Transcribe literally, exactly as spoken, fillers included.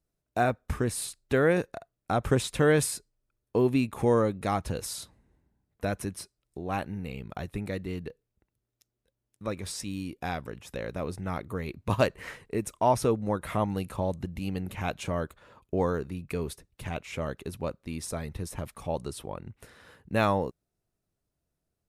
Apristeris, Apristeris ovicorrugatus. That's its Latin name. I think I did like a C average there. That was not great, but it's also more commonly called the demon cat shark or the ghost cat shark is what the scientists have called this one. Now,